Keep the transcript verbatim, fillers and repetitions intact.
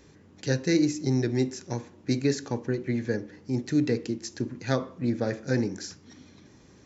Cathay is in the midst of biggest corporate revamp in two decades to help revive earnings.